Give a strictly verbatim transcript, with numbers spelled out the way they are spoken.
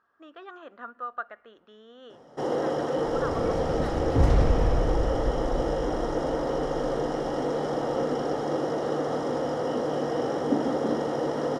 นี่ก็ยังเห็นทำตัวปกติดี